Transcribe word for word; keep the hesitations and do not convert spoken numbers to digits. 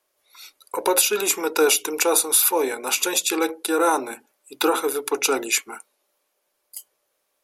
"Opatrzyliśmy też tymczasem swoje, na szczęście lekkie rany i trochę wypoczęliśmy."